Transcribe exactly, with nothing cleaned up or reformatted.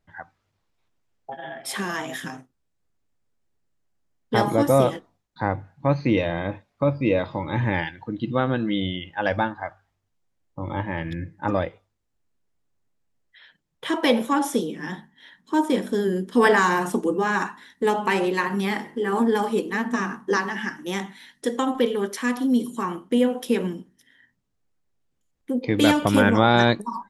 นะครับใช่ค่ะแล้วครับแล้วก็ข้อเสีย ครับข้อเสียข้อเสียของอาหารคุณคิดว่ามันมีอะไรบ้างครับของอาหารอร่อยถ้าเป็นข้อเสียข้อเสียคือพอเวลาสมมติว่าเราไปร้านเนี้ยแล้วเราเห็นหน้าตาร้านอาหารเนี้ยจะต้องเป็นรสชาติที่มีความเปรี้ยวเค็มคือเปรี้ยวแบบประเค็มออกมาณว่ามา